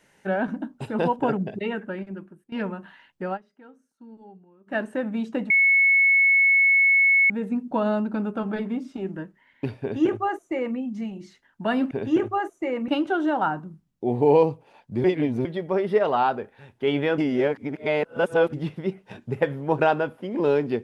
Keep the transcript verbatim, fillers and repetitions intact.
Se eu for pôr um preto ainda por cima, eu acho que eu sumo. Eu quero ser vista de vez em quando, quando eu tô bem vestida. E você me diz, banho. E você, quente ou gelado? Ô, Deus de banho gelada. Quem inventou que criança deve morar na Finlândia.